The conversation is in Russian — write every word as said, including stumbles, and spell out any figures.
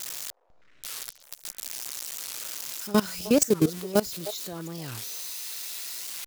ах если бы сбылась мечта моя